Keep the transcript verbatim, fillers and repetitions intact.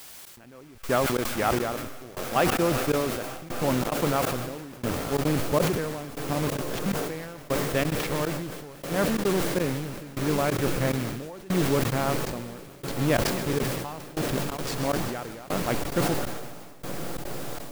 I know you've dealt with yada yada before. Like those bills that keep going up and up for no reason. Or when budget airlines promise to keep fair, but then charge you for every little thing until you realize you're paying more than you would have somewhere. And yes, it is possible to outsmart yada yada like triple.